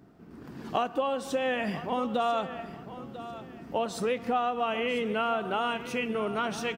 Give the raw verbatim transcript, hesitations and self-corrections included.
A to se onda oslikava i na načinu našeg